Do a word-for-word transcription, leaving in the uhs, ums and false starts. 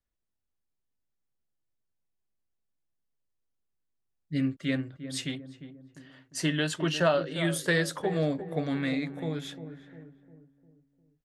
Entiendo, sí, sí lo he escuchado. ¿Y ustedes como, como médicos?